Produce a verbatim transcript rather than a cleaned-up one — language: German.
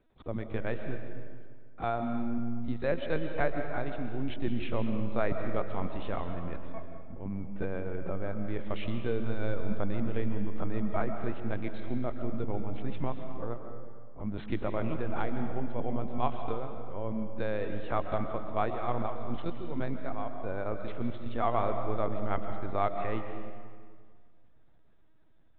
damit gerechnet. Ähm, die Selbstständigkeit ist eigentlich ein Wunsch, den ich schon seit über zwanzig Jahren in mir trage. Und äh, da werden wir verschiedene Unternehmerinnen und Unternehmen beipflichten. Da gibt es hundert Gründe, warum man es nicht macht. Oder? Und es gibt aber nie den einen Grund, warum man es macht. Oder? Und äh, ich habe dann vor zwei Jahren auch so einen Schlüsselmoment gehabt. Äh, als ich fünfzig Jahre alt wurde, habe ich mir einfach gesagt, hey,